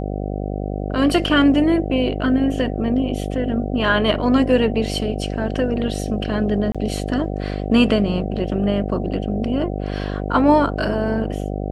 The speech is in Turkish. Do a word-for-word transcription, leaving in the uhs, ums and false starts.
Önce kendini bir analiz etmeni isterim. Yani ona göre bir şey çıkartabilirsin kendine listen. Ne deneyebilirim, ne yapabilirim diye. Ama e,